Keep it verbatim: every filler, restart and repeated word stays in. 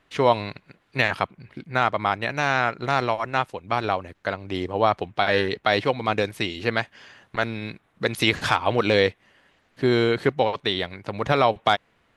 ช่วงเนี่ยครับหน้าประมาณเนี้ยหน้าหน้าร้อนหน้าฝนบ้านเราเนี่ยกำลังดีเพราะว่าผมไปไปช่วงประมาณเดือนสี่ใช่ไหมมันเป็นสีขาวหมดเลยคือคือปกติอย่างสมมุติถ้าเราไป